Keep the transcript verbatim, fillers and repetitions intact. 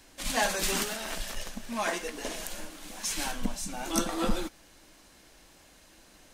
Nerede durma? Muayede de. Aslan, aslan.